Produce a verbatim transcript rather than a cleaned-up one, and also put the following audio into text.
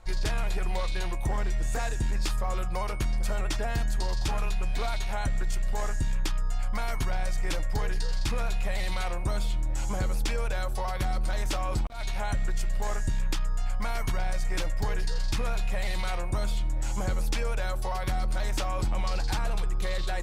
Get down, hit them up, then record it. Decided, bitch, fall in order. Turn a dime to a quarter. The block hot, bitch, reporter. My rides get imported. Plug came out of Russia. I'ma have it spilled out before I got pesos. Block hot, bitch, reporter. My rides get imported. Plug came out of Russia. I'ma have it spilled out before I got pesos. I'm on the island with the cash like